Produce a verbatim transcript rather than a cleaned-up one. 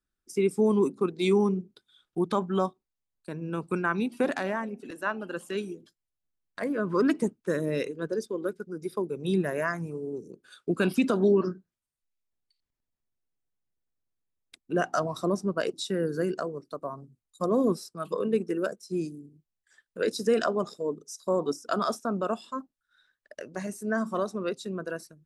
تليفون واكورديون وطبلة. كان كنا عاملين فرقة يعني في الإذاعة المدرسية. أيوة بقول لك كانت المدارس والله كانت نظيفة وجميلة يعني و... وكان في طابور. لا ما خلاص ما بقتش زي الأول طبعا، خلاص ما بقول لك دلوقتي ما بقتش زي الأول خالص خالص. أنا أصلا بروحها بحس إنها خلاص ما بقتش المدرسة.